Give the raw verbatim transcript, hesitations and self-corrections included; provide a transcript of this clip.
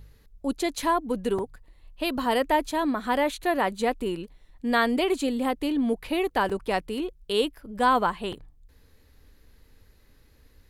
उचछा बुद्रुक हे भारताच्या महाराष्ट्र राज्यातील नांदेड जिल्ह्यातील मुखेड तालुक्यातील एक गाव आहे.